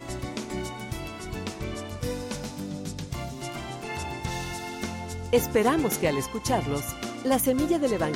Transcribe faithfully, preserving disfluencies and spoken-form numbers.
Esperamos que al escucharlos, la semilla del Evangelio